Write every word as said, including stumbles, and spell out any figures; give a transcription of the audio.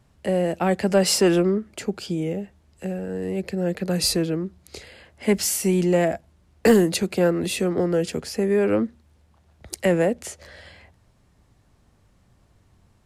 Ee, arkadaşlarım çok iyi. Ee, yakın arkadaşlarım. Hepsiyle çok iyi anlaşıyorum. Onları çok seviyorum. Evet.